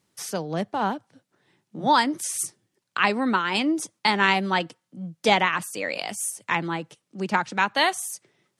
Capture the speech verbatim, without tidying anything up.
slip up once, I remind, and I'm like dead ass serious. I'm like, we talked about this.